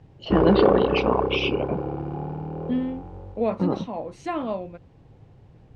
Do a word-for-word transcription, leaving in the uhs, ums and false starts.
前的时候也是老师。嗯，哇，真的嗯。好像啊，我们。